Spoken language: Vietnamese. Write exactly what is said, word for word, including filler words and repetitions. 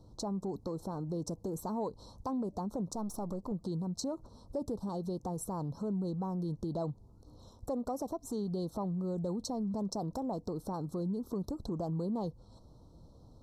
trăm vụ tội phạm về trật tự xã hội, tăng mười tám phần trăm so với cùng kỳ năm trước, gây thiệt hại về tài sản hơn mười ba nghìn tỷ đồng. Cần có giải pháp gì để phòng ngừa, đấu tranh, ngăn chặn các loại tội phạm với những phương thức thủ đoạn mới này?